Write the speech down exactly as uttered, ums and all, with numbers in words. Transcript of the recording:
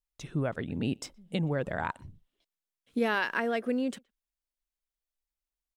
to whoever you meet in where they're at. Yeah, I like when you t-